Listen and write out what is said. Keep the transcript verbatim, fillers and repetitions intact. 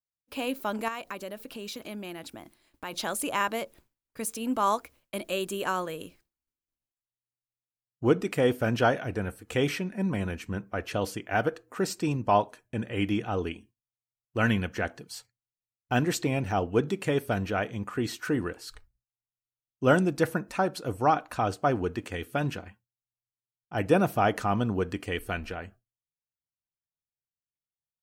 K Fungi Identification and Management by Chelsea Abbott, Christine Balk, and A D Ali. Wood Decay Fungi Identification and Management by Chelsea Abbott, Christine Balk, and A D Ali. Learning objectives. Understand how wood decay fungi increase tree risk. Learn the different types of rot caused by wood decay fungi. Identify common wood decay fungi.